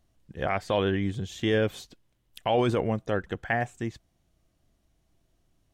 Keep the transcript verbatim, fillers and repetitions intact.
I saw they're using shifts, always at one-third capacity.